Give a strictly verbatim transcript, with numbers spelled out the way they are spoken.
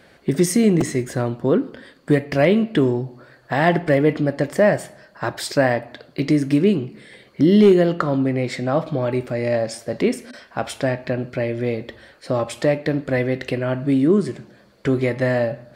If you see in this example, we are trying to add private methods as abstract. It is giving illegal combination of modifiers, that is abstract and private. So abstract and private cannot be used together.